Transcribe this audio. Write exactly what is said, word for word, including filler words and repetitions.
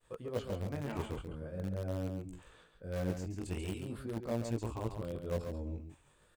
je was gewoon manager, zeg maar. En uh, uh, het is niet dat ze heel veel kansen hebben gehad, maar je hebt wel gewoon